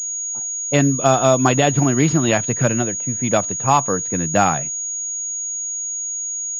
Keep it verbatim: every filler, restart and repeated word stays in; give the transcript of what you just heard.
And uh, uh, my dad told me recently I have to cut another two feet off the top or it's going to die.